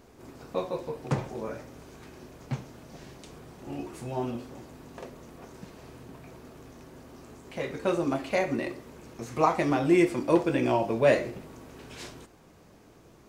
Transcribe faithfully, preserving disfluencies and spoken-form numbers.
Oh boy. Oh, it's wonderful. Okay, because of my cabinet, it's blocking my lid from opening all the way.